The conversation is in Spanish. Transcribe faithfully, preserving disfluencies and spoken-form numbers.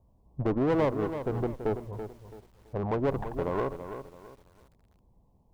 Debido a la reacción del peso, el muelle recuperador